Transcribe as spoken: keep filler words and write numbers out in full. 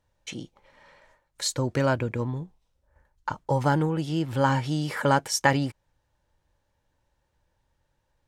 Vstoupila do domu a ovanul jí vlahý chlad starých